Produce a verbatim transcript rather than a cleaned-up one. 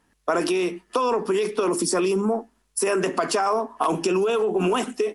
para que todos los proyectos del oficialismo sean despachados, aunque luego, como este,